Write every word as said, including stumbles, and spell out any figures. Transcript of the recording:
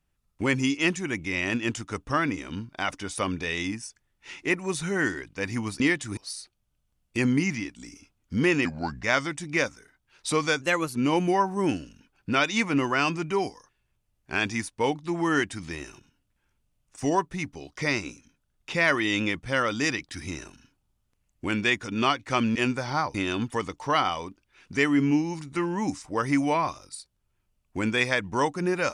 When he entered again into Capernaum after some days, it was heard that he was near to us. Immediately, many were gathered together, so that there was no more room, not even around the door. And he spoke the word to them. Four people came, carrying a paralytic to him. When they could not come in the house him for the crowd, they removed the roof where he was. When they had broken it up,